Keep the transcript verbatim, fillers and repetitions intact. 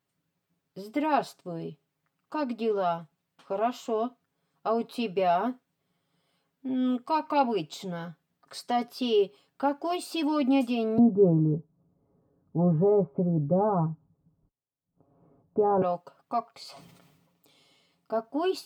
Здравствуй. Как дела? Хорошо. А у тебя? М, Как обычно. Кстати, какой сегодня день недели? Уже среда. Dialoog kaks. Какой